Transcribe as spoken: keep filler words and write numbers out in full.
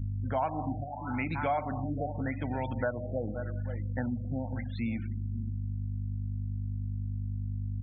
God will be happy. Maybe God would use us to make the world a better place, and we can't receive